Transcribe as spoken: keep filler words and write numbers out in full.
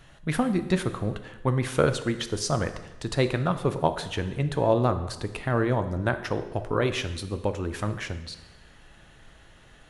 We find it difficult when we first reach the summit to take enough of oxygen into our lungs to carry on the natural operations of the bodily functions.